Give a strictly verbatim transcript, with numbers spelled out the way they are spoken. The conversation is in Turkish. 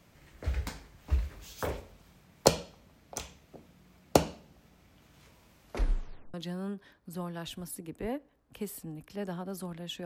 Canın zorlaşması gibi kesinlikle daha da zorlaşıyor.